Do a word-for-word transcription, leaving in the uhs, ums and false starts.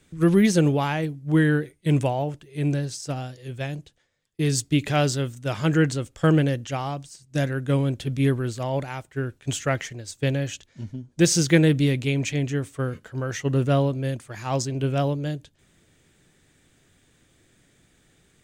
The reason why we're involved in this uh, event is because of the hundreds of permanent jobs that are going to be a result after construction is finished. Mm-hmm. This is going to be a game changer for commercial development, for housing development.